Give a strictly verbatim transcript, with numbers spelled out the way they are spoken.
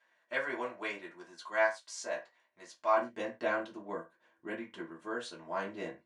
Everyone waited with his grasp set and his body bent down to the work, ready to reverse and wind in.